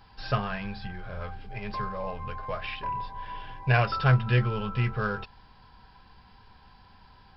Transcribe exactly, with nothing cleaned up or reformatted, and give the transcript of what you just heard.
signs, you have answered all of the questions. Now it's time to dig a little deeper.